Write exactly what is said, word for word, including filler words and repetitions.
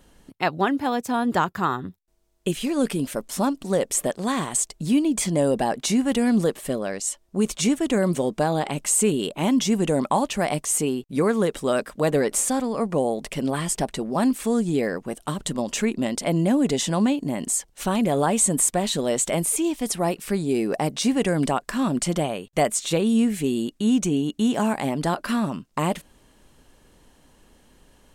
at one peloton dot com. If you're looking for plump lips that last, you need to know about Juvederm lip fillers. With Juvederm Volbella X C and Juvederm Ultra X C, your lip look, whether it's subtle or bold, can last up to one full year with optimal treatment and no additional maintenance. Find a licensed specialist and see if it's right for you at Juvederm dot com today. That's J U V E D E R M dot com. Add